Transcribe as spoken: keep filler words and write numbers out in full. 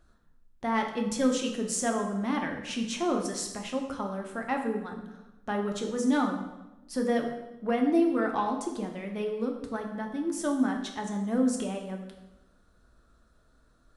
that until she could settle the matter, she chose a special color for everyone, by which it was known, so that when they were all together they looked like nothing so much as a nosegay of